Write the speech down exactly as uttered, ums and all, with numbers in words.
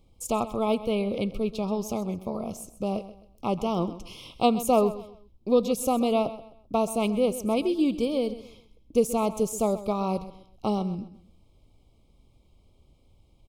stop right there and preach a whole sermon for us, but I don't. Um, so we'll just sum it up by saying this. Maybe you did decide to serve God um,